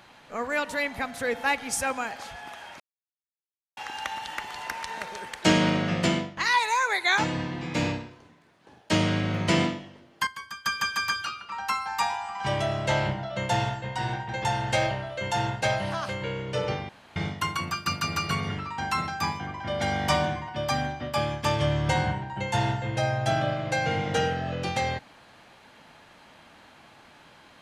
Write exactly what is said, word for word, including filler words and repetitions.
A real dream come true. Thank you so much. Hey, there we go.